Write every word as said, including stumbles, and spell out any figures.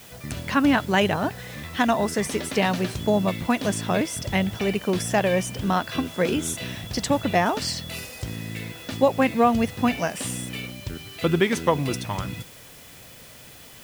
Coming up later, Hannah also sits down with former Pointless host and political satirist Mark Humphries to talk about what went wrong with Pointless. But the biggest problem was time.